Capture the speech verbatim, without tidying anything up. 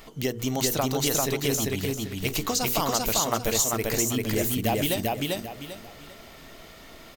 vi ha dimostrato, vi ha dimostrato di essere credibile. credibile. E che cosa, e fa, che una cosa fa una persona per essere credibile e affidabile? affidabile?